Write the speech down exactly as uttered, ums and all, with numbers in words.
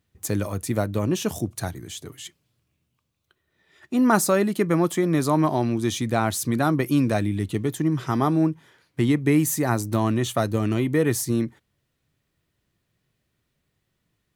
اطلاعاتی و دانش خوبتری داشته باشیم. این مسائلی که به ما توی نظام آموزشی درس میدن به این دلیله که بتونیم هممون به یه بیسی از دانش و دانایی برسیم